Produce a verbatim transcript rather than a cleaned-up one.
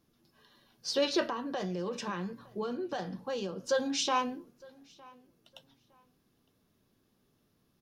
随着版本流传，文本会有增删。